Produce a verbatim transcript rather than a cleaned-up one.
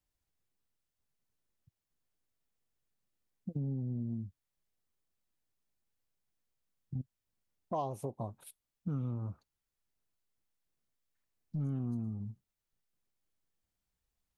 うん。ああ、そうか。うん。うん。